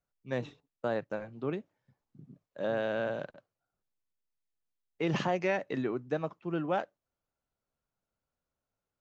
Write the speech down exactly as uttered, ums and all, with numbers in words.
ماشي طيب تمام دوري. آه... ايه الحاجة اللي قدامك طول الوقت